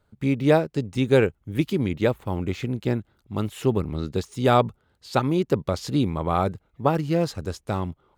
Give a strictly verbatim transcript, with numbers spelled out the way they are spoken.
pedia تہٕ دیگر وِکیمیڈیا foundation کٮ۪ن منصوٗبن منٛز دٔستیاب سمیع تہٕ بصری مواد واریٛاہس حدس تام